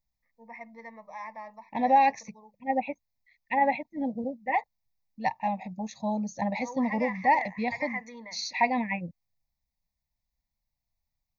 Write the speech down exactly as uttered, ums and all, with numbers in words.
وبحب لما ابقى قاعده على البحر انا بقى وقت عكسك. الغروب. انا بحس انا بحس ان الغروب ده، لا انا ما بحبوش خالص. انا بحس هو ان حاجه الغروب ده حاجه حاجه بياخد حزينه. ش- حاجه معايا.